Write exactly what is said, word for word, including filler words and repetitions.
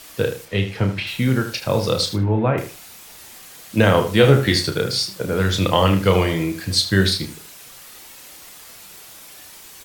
that a computer tells us we will like. Now, the other piece to this, there's an ongoing conspiracy